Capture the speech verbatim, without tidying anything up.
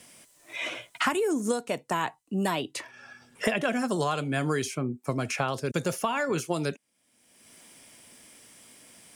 How do you look at that night? I don't have a lot of memories from, from my childhood, but the fire was one that